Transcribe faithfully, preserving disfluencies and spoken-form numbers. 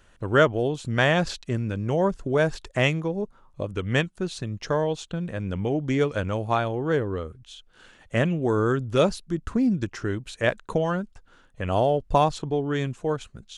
The rebels massed in the northwest angle of the Memphis and Charleston and the Mobile and Ohio railroads, and were thus between the troops at Corinth and all possible reinforcements.